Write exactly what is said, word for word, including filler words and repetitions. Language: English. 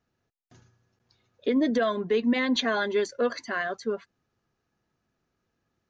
In the Dome, Big Man challenges Urteil to a fight.